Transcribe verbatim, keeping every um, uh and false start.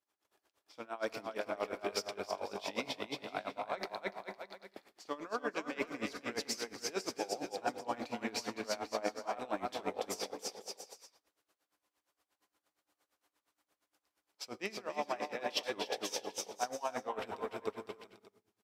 So now I can get out of this topology dialog. So in order to make these bricks visible, I'm going to use the graphite modeling tools. So these are all my edge tools. I want to go to the